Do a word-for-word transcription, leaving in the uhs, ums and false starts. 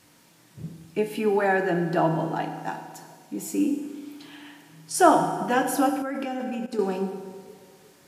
if you wear them double like that. You see? So that's what we're going to be doing